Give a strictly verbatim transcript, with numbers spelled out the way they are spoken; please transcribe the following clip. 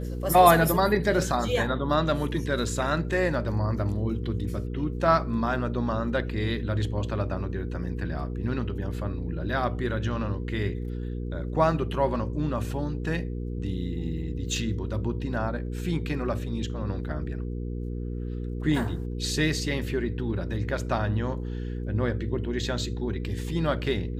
No, è una domanda interessante, è una domanda molto interessante, è una domanda molto dibattuta, ma è una domanda che la risposta la danno direttamente le api. Noi non dobbiamo fare nulla. Le api ragionano che eh, quando trovano una fonte di, di cibo da bottinare, finché non la finiscono non cambiano. Quindi ah. se si è in fioritura del castagno, eh, noi apicoltori siamo sicuri che fino a che